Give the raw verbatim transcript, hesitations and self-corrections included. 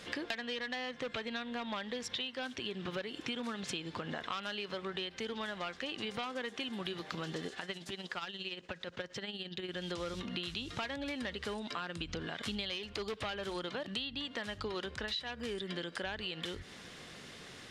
கடந்த இரண்டாயிரத்தி பதினான்காம் ஆண்டு ஸ்ரீகாந்த் என்பவரை திருமணம் செய்து கொண்டார். ஆனால் இவர்களுடைய திருமண வாழ்க்கை விவாகரத்தில் முடிவுக்கு வந்தது. அதன் பின் காலில் ஏற்பட்ட பிரச்சனை என்று இருந்து வரும் டிடி படங்களில் நடிக்கவும் ஆரம்பித்துள்ளார். இந்நிலையில் தொகுப்பாளர் ஒருவர் டிடி தனக்கு ஒரு கிரஷாக இருந்திருக்கிறார் என்று